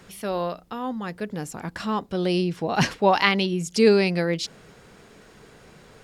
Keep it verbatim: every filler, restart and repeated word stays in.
I thought, oh my goodness, I can't believe what, what Annie's doing originally.